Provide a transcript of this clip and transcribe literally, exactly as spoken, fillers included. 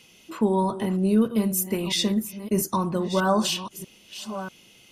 Pool and new end station is on the Welsh